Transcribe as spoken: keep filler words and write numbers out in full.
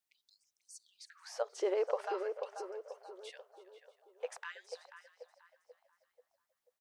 Ce que vous sortirez pour faire votre aventure. Expérience.